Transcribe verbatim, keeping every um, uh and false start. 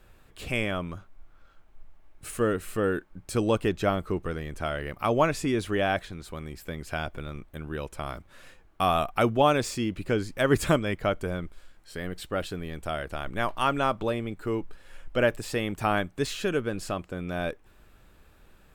cam for for to look at John Cooper the entire game. I want to see his reactions when these things happen in, in real time. Uh, I want to see, because every time they cut to him, same expression the entire time. Now, I'm not blaming Coop, but at the same time, this should have been something that